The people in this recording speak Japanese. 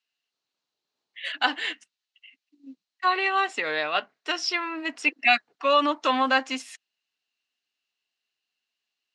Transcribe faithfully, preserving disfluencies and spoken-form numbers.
あ、疲れますよね。私も別に学校の友達す